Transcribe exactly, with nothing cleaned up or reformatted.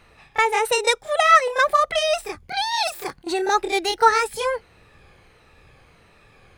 Pas assez de couleurs, il m'en faut plus, plus. Je manque de décoration.